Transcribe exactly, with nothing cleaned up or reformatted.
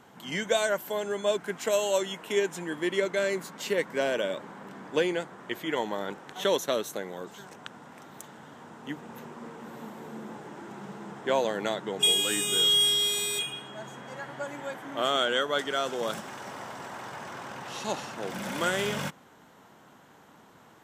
You got a fun remote control, all you kids and your video games? Check that out. Lena, if you don't mind, show us how this thing works. You, y'all are not going to believe this. Alright, everybody get out of the way. Oh, man.